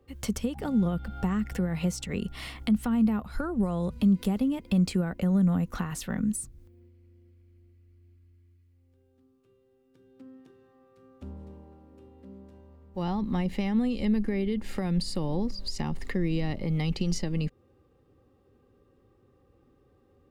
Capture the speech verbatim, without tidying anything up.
to take a look back through our history and find out her role in getting it into our Illinois classrooms. Well, my family immigrated from Seoul, South Korea in nineteen seventy-four.